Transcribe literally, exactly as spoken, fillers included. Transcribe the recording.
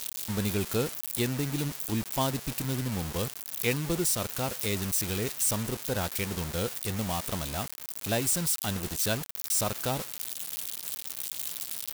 കമ്പനികൾക്ക് എന്തെങ്കിലും ഉൽപ്പാദിപ്പിക്കുന്നതിന് മുമ്പ് എൺപത് സർക്കാർ ഏജൻസികളെ സംതൃപ്തരാക്കേണ്ടതുണ്ട് എന്ന് മാത്രമല്ല, ലൈസൻസ് അനുവദിച്ചാൽ സർക്കാർ